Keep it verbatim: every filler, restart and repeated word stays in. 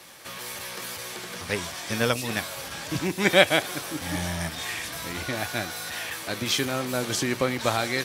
Okay, yun na lang muna. Yan. Ayan. Additional na gusto niyo pang ibahagi?